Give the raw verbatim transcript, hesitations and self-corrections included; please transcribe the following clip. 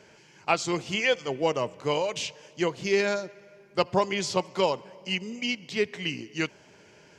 As you hear the word of God, you hear the promise of God. Immediately, you